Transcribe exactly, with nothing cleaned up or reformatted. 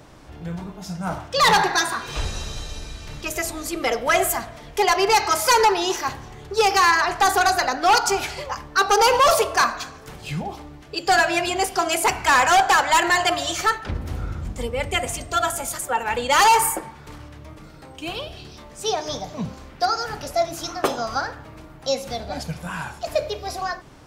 Mi amor, no pasa nada. ¡Claro que pasa! Que este es un sinvergüenza, que la vive acosando a mi hija. Llega a altas horas de la noche a, a poner música. ¿Yo? ¿Y todavía vienes con esa carota a hablar mal de mi hija? ¿Atreverte a decir todas esas barbaridades? ¿Qué? Sí, amiga. Mm. Todo lo que está diciendo mi mamá es verdad. Es verdad. Este tipo es un...